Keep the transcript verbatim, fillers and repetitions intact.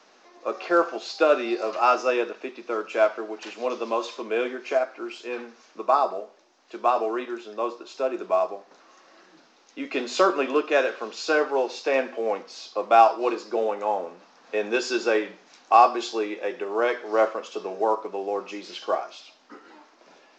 a careful study of Isaiah, the fifty-third chapter, which is one of the most familiar chapters in the Bible to Bible readers and those that study the Bible, you can certainly look at it from several standpoints about what is going on. And this is a obviously a direct reference to the work of the Lord Jesus Christ.